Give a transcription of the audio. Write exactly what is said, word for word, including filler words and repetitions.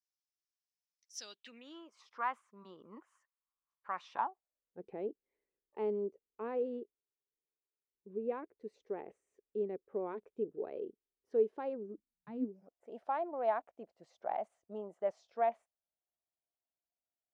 So to me, stress means pressure, okay? And I react to stress in a proactive way. So if I, I if I'm reactive to stress, means the stress